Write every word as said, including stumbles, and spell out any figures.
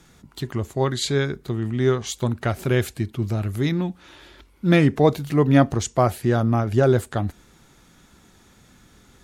κυκλοφόρησε το βιβλίο στον καθρέφτη του Δαρβίνου με υπότιτλο «Μια προσπάθεια να διαλευκανθεί